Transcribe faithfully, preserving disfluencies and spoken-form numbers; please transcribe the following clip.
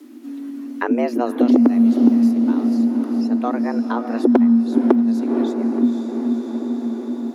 A més dels dos premis principals, s'atorguen altres premis per designacions.